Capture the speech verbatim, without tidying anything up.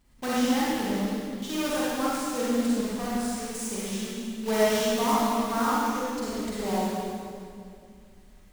When she entered it, she was at once driven to the Front Street station, where she bought a round trip ticket to Albany.